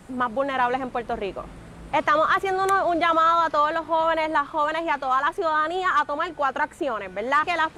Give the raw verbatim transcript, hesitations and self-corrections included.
más vulnerables en Puerto Rico. Estamos haciéndonos un llamado a todos los jóvenes, las jóvenes y a toda la ciudadanía a tomar cuatro acciones, ¿verdad? Que las